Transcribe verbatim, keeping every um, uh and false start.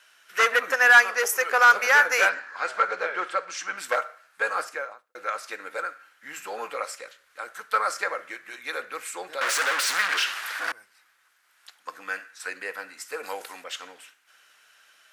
Devletten herhangi destek alan bir yer değil. Ben hasbelkader evet. dört yüz altmış şubemiz var. Ben asker, askerimi benim yüzde onudur asker. Yani kırk tane asker var. Gelen dört yüz on tanesi benim sivildir. Evet. Bakın ben Sayın Beyefendi isterim hava kurum başkanı olsun.